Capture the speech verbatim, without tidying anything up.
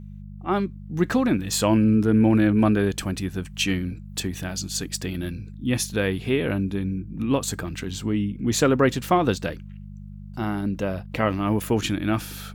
I'm recording this on the morning of Monday the twentieth of June two thousand sixteen, and yesterday here and in lots of countries we, we celebrated Father's Day. And uh, Carol and I were fortunate enough